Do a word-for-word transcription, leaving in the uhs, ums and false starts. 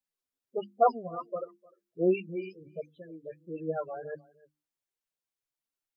तो तब वहां पर कोई भी इंफेक्शन, बैक्टीरिया, वायरस